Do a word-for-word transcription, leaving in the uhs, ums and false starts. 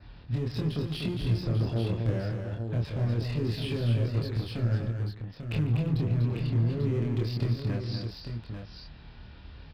The essential cheapness of the whole affair, as far as his share in it was concerned, came home to him with humiliating distinctness.